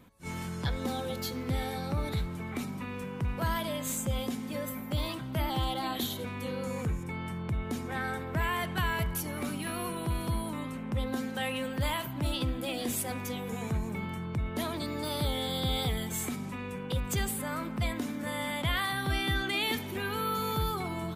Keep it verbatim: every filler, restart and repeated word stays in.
I'm more original. What is it you think that I should do? Run right back to you. Remember you left me in this empty room. Loneliness, it's just something